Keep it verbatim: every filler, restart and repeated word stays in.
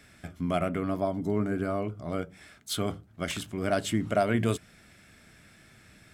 Maradona vám gól nedal, ale co vaši spoluhráči vyprávěli dost